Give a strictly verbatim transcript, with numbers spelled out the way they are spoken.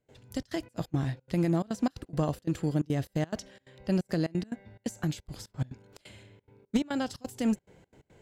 Der trägt's auch mal, denn genau das macht Uber auf den Touren, die er fährt, denn das Gelände ist anspruchsvoll. Wie man da trotzdem